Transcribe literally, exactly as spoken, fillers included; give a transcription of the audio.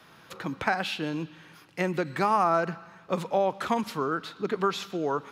compassion and the God of all comfort. Look at verse four.